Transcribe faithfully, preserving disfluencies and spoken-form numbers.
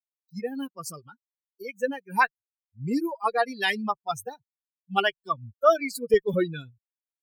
किराना पसलमा एकजना ग्राहक मेरो अगाडि लाइनमा पस्दा मलाई कम त रिस उठेको होइन।